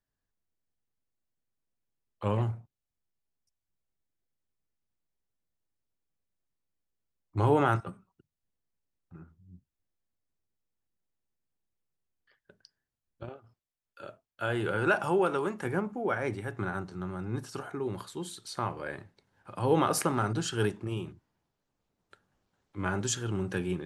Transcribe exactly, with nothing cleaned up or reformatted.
اه، ما هو مع اه آه، ايوه أيوة. لا هو لو انت جنبه عادي هات من عنده، انما ان انت تروح له مخصوص صعبة يعني. هو ما اصلا ما عندوش غير اتنين، ما عندوش غير منتجين.